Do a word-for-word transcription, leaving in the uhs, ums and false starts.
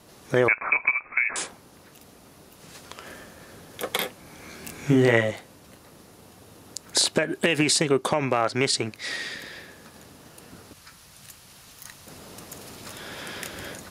Yeah. Every single com bar is missing.